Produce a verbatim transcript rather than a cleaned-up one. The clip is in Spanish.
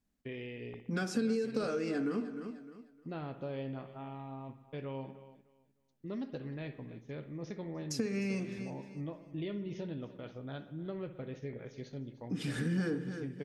No ha Eh, salido todavía, ¿no? Nada, todavía no. Ah, pero no me termina de convencer. No sé cómo vayan a implementar lo Sí. mismo. No, Liam Neeson en lo personal no me parece gracioso ni cómico. Siento